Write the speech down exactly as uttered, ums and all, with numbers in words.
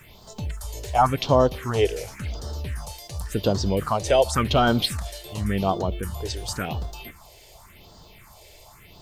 Avatar creator. Sometimes emoticons help, sometimes you may not want them because of your style.